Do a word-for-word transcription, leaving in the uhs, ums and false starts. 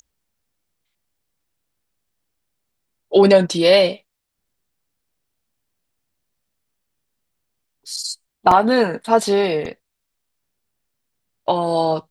오 년 뒤에 나는 사실 어